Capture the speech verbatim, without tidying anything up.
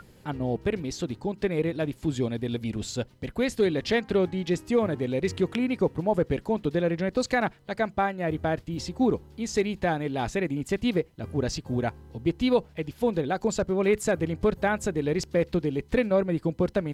hanno permesso di contenere la diffusione del virus. Per questo il Centro di Gestione del Rischio Clinico promuove per conto della Regione Toscana la campagna Riparti Sicuro, inserita nella serie di iniziative La Cura Sicura. Obiettivo è diffondere la consapevolezza dell'importanza del rispetto delle tre norme di comportamento